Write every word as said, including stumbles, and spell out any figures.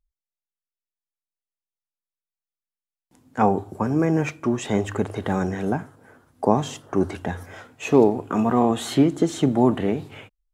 आउ one minus two sine square theta मान है cos टू थीटा। सो आमर सीएचएससी बोर्ड रे